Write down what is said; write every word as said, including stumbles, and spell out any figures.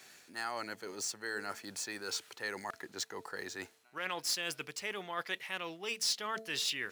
now, and if it was severe enough, you'd see this potato market just go crazy. Reynolds says the potato market had a late start this year.